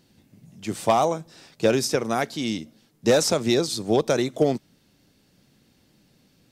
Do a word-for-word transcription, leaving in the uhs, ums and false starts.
de fala. Quero externar que, dessa vez, votarei contra